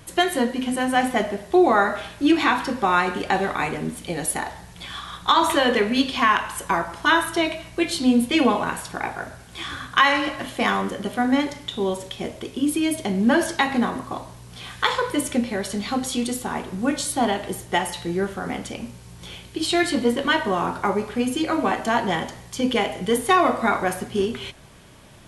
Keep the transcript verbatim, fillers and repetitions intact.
expensive because, as I said before, you have to buy the other items in a set. Also, the recaps are plastic, which means they won't last forever. I found the Ferment Tools Kit the easiest and most economical. I hope this comparison helps you decide which setup is best for your fermenting. Be sure to visit my blog, are we crazy or what dot net, to get this sauerkraut recipe